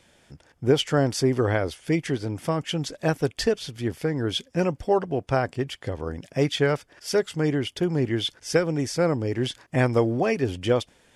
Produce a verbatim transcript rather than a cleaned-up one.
This transceiver has features and functions at the tips of your fingers in a portable package covering H F, six meters, two meters, seventy centimeters, and the weight is just